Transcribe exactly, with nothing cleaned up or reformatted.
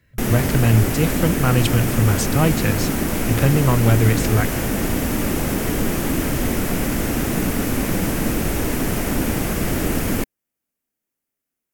recommend different management for mastitis depending on whether it's selected.